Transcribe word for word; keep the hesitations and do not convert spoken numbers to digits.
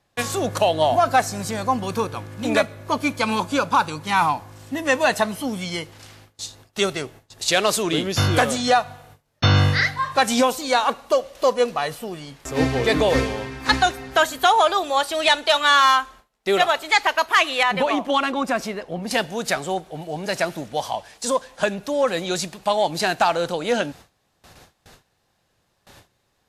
数控哦。我甲想想的讲无妥当，应该国去监护去互拍条件吼，你袂要来签数字的，对对，是安怎数字？家己啊，家己好死啊，啊倒倒边排数字，结果啊都都是走火入魔，伤严重啊。 对了，真正读个歹去啊！不过一般咱讲讲，其实我们现在不是讲说我们我们在讲赌博好，就说很多人，尤其包括我们现在大乐透也很。